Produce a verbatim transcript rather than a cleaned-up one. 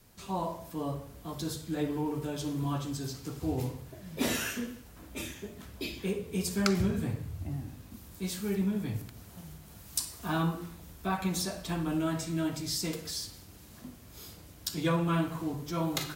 Part for, I'll just label all of those on the margins as the poor. It, it's very moving. Yeah. It's really moving. Um, back in September nineteen ninety-six, a young man called John